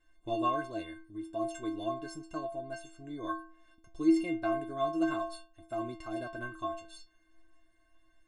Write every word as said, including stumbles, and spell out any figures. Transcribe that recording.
Twelve hours later, in response to a long-distance telephone message from New York, the police came bounding around to the house and found me tied up and unconscious.